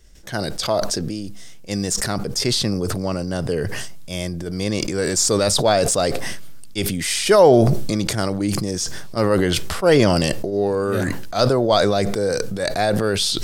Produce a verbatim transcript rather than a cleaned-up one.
kind of taught to be in this competition with one another. And the minute, so that's why it's like, if you show any kind of weakness, motherfuckers prey on it, or yeah. otherwise, like the, the adverse